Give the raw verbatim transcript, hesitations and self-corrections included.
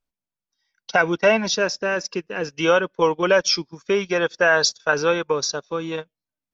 کبوتری نشسته است که از دیار پرگلت شکوفهای گرفته است. فضای باصفای